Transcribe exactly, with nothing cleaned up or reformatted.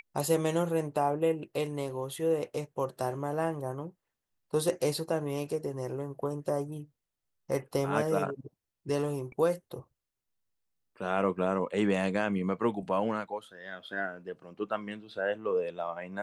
hace menos rentable el, el negocio de exportar malanga, ¿no? Entonces, eso también hay que tenerlo en cuenta allí, el tema Ah, de, claro, de los impuestos. claro, claro. Ey, ven acá, a mí me preocupaba una cosa ya, o sea, de pronto también tú sabes lo de la vaina